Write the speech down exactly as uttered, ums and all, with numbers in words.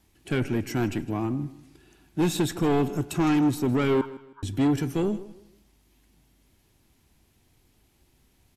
totally tragic one. This is called At Times the Road is Beautiful.